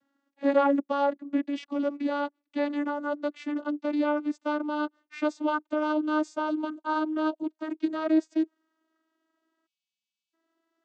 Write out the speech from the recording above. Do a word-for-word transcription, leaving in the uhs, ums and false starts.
Herald park British Columbia, કેનેડાના દક્ષિણ અંતરિયાળ વિસ્તારમાં શસ્વાક તળાવના સાલ્મન આર્મના ઉત્તર કિનારે સ્થિત